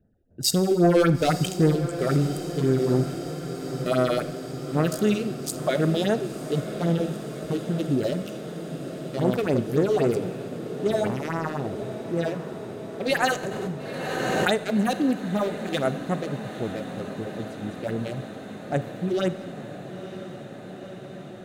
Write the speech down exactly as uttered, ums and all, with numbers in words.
Civil War, Doctor Strange, Guardians two, uh, honestly, Spider-Man is kind of taking to the edge. I'm gonna really, yeah, yeah. I mean, I, I, I'm happy with how, again, I'm probably looking forward to Spider-Man. I feel like